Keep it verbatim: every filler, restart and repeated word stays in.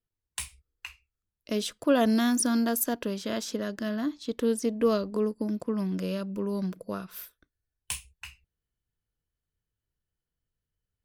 Ekikula Nansonda ssatu ekya kiragala kituuziddwa waggulu ku nkulungo eya bbulu omukwafu.